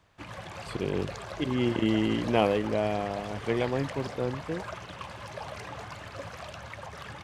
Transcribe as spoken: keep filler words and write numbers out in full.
Sí. Y nada, y la regla más importante